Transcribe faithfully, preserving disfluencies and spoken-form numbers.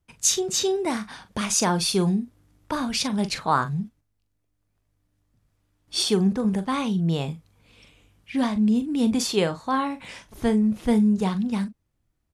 轻轻地把小熊抱上了床。熊洞的外面，软绵绵的雪花纷纷扬扬。